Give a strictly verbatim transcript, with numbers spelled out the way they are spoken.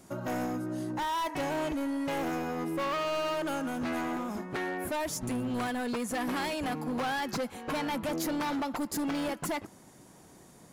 I don't in love, oh no no no. First thing wanauliza hai na kuwaje, can I get your number nkutumia text